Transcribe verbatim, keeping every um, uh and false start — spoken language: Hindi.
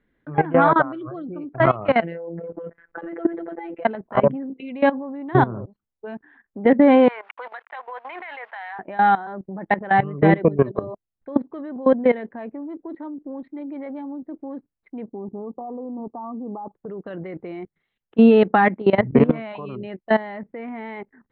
मीडिया का हाँ, काम है बिल्कुल कि तुम सही हाँ। कह रहे हो। कभी-कभी तो पता है क्या लगता है और कि मीडिया को भी ना हुँ। ब जैसे कोई बच्चा गोद नहीं ले लेता है या भटक रहा है हुँ, बेचारे बिल्कुल, को बिल्कुल। चलो, तो उसको भी गोद ले रखा है क्योंकि कुछ हम पूछने की जगह हम उनसे कुछ नहीं पूछ रहे, वो पहले ही नेताओं की बात शुरू कर देते हैं, कि ये पार्टी ऐसी है, ये बिल्कुल। नेता ऐसे हैं।